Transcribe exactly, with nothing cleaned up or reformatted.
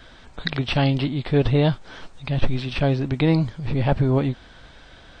quickly change it you could here. The categories you chose at the beginning, if you're happy with what you